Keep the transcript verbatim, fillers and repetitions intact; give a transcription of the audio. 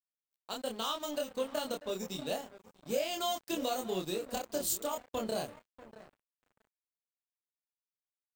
அந்த நாமங்கள் கொண்ட அந்த பகுதியில ஏனோக்குன்னு வரும்போது கர்த்தர் ஸ்டாப் பண்றார்.